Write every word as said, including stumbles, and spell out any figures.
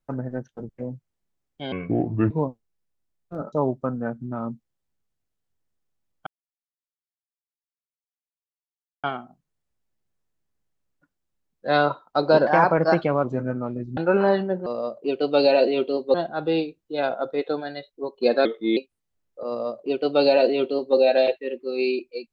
मेहनत करते हैं। हम्म। तो देखो, अच्छा ओपन रखना। हाँ। अ, तो अगर क्या आप पढ़ते क्या हुआ जनरल नॉलेज में? जनरल नॉलेज में यूट्यूब वगैरह यूट्यूब अभी क्या अभी तो मैंने वो किया था कि यूट्यूब वगैरह यूट्यूब वगैरह या फिर कोई एक